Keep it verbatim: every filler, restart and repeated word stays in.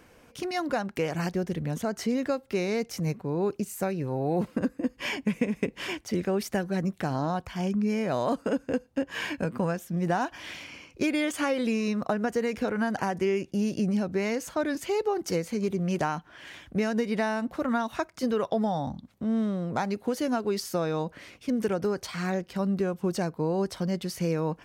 김혜영과 함께 라디오 들으면서 즐겁게 지내고 있어요. 즐거우시다고 하니까 다행이에요. 고맙습니다. 일일사일 님, 얼마 전에 결혼한 아들 이인협의 서른세 번째 생일입니다. 며느리랑 코로나 확진으로 어머 음 많이 고생하고 있어요. 힘들어도 잘 견뎌보자고 전해주세요.